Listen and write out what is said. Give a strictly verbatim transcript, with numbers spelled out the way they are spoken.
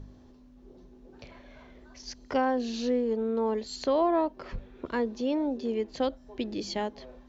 скажи ноль сорок один девятьсот пятьдесят